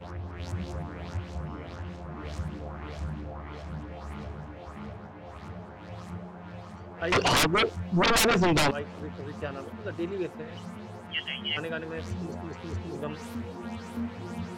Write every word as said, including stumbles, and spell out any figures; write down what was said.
वो वाला सुनता हूँ भाई, कभी क्या नाम है, डेली बेस पे गाने गाने में